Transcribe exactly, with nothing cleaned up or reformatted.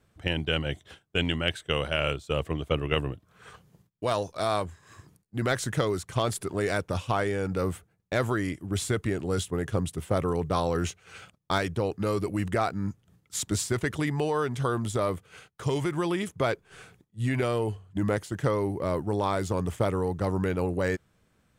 pandemic than New Mexico has uh, from the federal government? Well, uh, New Mexico is constantly at the high end of every recipient list when it comes to federal dollars. I don't know that we've gotten specifically more in terms of COVID relief, but you know New Mexico uh, relies on the federal government in a way